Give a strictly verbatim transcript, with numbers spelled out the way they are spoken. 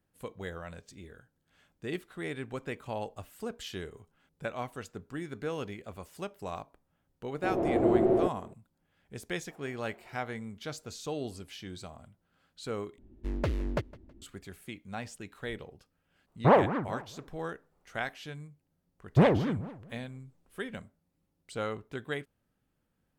footwear on its ear. They've created what they call a flip shoe that offers the breathability of a flip-flop, but without the annoying thong. It's basically like having just the soles of shoes on. So with your feet nicely cradled, you get arch support, traction, protection, and freedom. So they're great.